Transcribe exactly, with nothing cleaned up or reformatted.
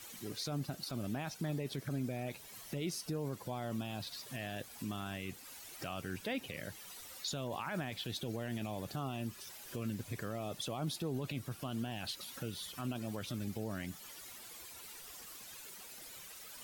some some of the mask mandates are coming back. They still require masks at my daughter's daycare. So I'm actually still wearing it all the time, going in to pick her up. So I'm still looking for fun masks because I'm not going to wear something boring.